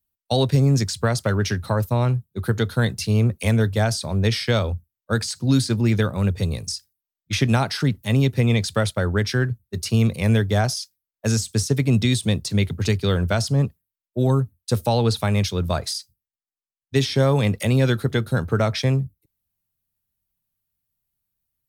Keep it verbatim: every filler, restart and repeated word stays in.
All opinions expressed by Richard Carthon, the Cryptocurrent team, and their guests on this show are exclusively their own opinions. You should not treat any opinion expressed by Richard, the team, and their guests as a specific inducement to make a particular investment or to follow his financial advice. This show and any other Cryptocurrent production